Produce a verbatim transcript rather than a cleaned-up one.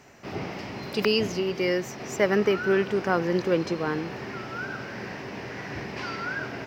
Today's date is seventh April two thousand twenty-one.